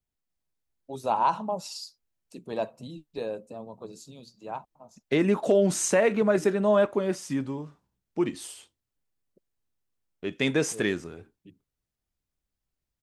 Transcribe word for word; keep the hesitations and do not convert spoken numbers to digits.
Usa armas? Tipo, ele atira, tem alguma coisa assim, uso de armas? Ele consegue, mas ele não é conhecido por isso. Ele tem Ok. destreza.